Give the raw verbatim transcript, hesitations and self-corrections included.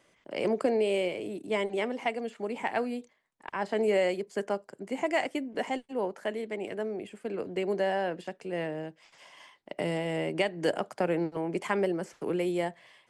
ممكن ي- يعني يعمل حاجة مش مريحة قوي عشان ي- يبسطك. دي حاجة أكيد حلوة وتخلي البني آدم يشوف اللي قدامه ده بشكل آه، جد أكتر، إنه بيتحمل مسؤولية.